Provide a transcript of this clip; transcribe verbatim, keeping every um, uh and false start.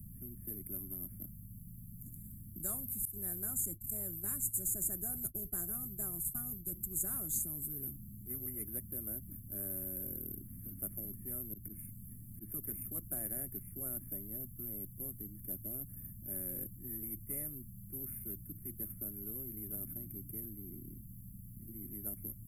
aussi avec leurs enfants. Donc, finalement, c'est très vaste. Ça, ça donne aux parents d'enfants de tous âges, si on veut, là. Et oui, exactement. Euh, ça, ça fonctionne. Que je, c'est ça, que je sois parent, que je sois enseignant, peu importe, éducateur, euh, les thèmes touchent toutes ces personnes-là et les enfants avec lesquels les, les, les emploient.